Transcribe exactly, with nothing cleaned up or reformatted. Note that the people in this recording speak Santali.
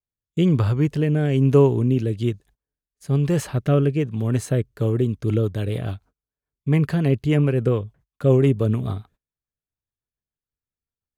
ᱤᱧ ᱵᱷᱟᱹᱵᱤᱛ ᱞᱮᱱᱟ ᱤᱧ ᱫᱚ ᱩᱱᱤ ᱞᱟᱹᱜᱤᱫ ᱥᱟᱸᱫᱮᱥ ᱦᱟᱛᱟᱣ ᱞᱟᱹᱜᱤᱫ ᱢᱚᱬᱮ ᱥᱟᱭ ᱠᱟᱹᱣᱰᱤᱧ ᱛᱩᱞᱟᱹᱣ ᱫᱟᱲᱮᱭᱟᱜᱼᱟ, ᱢᱮᱱᱠᱷᱟᱱ ᱮ ᱴᱤ ᱮᱢ ᱨᱮᱫᱚ ᱠᱟᱹᱣᱰᱤ ᱵᱟᱹᱱᱩᱜᱼᱟ ᱾